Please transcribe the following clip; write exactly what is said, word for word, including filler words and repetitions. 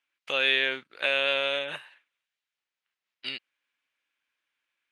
طيب آآ إمم.